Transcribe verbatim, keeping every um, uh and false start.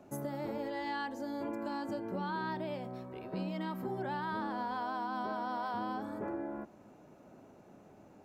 Stele arzând căzătoare, privirea furat.